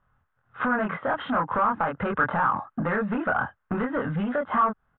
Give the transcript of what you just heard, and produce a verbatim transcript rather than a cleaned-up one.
For an exceptional cloth-like paper towel, there's Viva. Visit Viva Towel.